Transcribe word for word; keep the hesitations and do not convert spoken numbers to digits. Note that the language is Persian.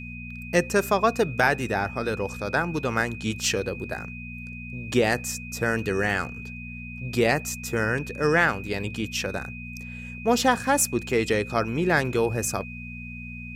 اتفاقات بدی در حال رخ دادن بود و من گیج شده بودم. Get turned around. Get turned around یعنی گیج شدن. مشخص بود که جای کار میلنگه و حساب